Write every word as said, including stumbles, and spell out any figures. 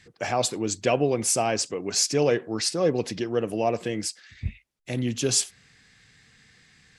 a house that was double in size, but was still, a, we're still able to get rid of a lot of things. And you just